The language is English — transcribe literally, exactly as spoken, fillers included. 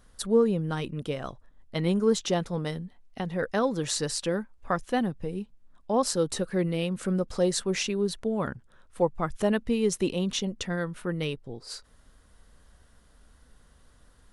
William Nightingale, an English gentleman, and her elder sister, Parthenope, also took her name from the place where she was born, for Parthenope is the ancient term for Naples.